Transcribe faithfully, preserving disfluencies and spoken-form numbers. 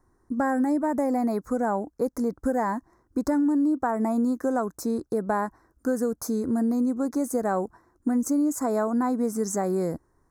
बारनाय बादायलायनायफोराव एथलीटफोरा बिथांमोननि बारनायनि गोलावथि एबा गोजौथि मोन्नैनिबो गेजेराव मोनसेनि सायाव नायबिजिरजायो।